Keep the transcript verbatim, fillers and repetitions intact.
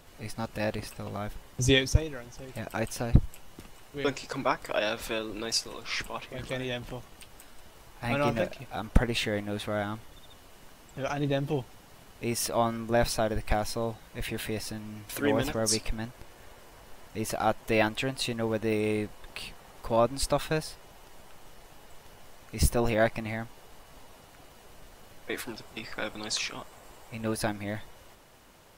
He's not dead, he's still alive. Is he outside or inside? Yeah, outside. Wait. When you come back, I have a nice little spot here. Okay, I need info. I think, oh, no, I know, think I'm pretty sure he knows where I am. Yeah, I need info. He's on left side of the castle, if you're facing Three north minutes. Where we come in. He's at the entrance, you know where the quad and stuff is? He's still here, I can hear him. Wait for him to peek, I have a nice shot. He knows I'm here.